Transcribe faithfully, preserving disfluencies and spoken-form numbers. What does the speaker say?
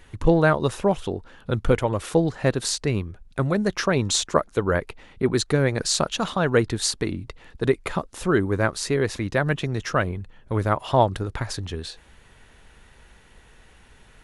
He pulled out the throttle and put on a full head of steam, and when the train struck the wreck, it was going at such a high rate of speed that it cut through without seriously damaging the train and without harm to the passengers.